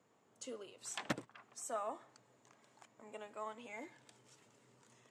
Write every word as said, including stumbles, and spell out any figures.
two leaves. So I'm going to go in here